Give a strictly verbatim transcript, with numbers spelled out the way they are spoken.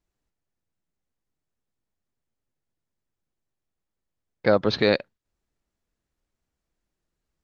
Claro, pues que